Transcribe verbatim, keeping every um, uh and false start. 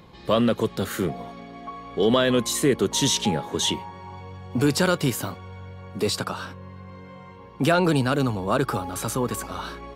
パンナコッタフーゴ、お前の知性と知識が欲しい。ブチャラティさんでしたか。ギャングになるのも悪くはなさそうですが。